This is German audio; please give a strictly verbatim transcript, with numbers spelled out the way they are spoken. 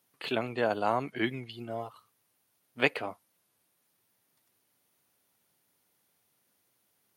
klang der Alarm irgendwie nach Wecker.